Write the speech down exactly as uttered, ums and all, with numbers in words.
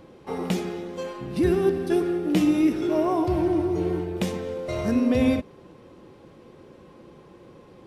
You took me home and made